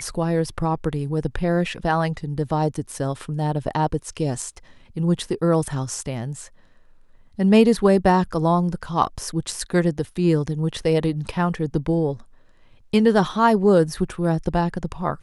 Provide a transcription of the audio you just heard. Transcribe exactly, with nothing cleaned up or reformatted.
Squire's property where the parish of Allington divides itself from that of Abbot's Guest, in which the Earl's house stands, and made his way back along the copse which skirted the field in which they had encountered the bull, into the high woods which were at the back of the park.